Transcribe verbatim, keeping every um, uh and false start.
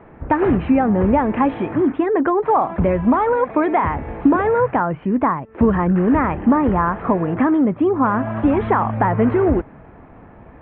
当你需要能量开始一天的工作 ，There's Milo for that. Milo 搞手袋，富含牛奶、麦芽和维他命的精华，减少百分之五。